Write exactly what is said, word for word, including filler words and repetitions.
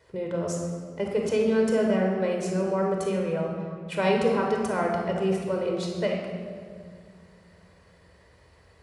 noodles, and continue until there remains no more material, trying to have the tart at least one inch thick.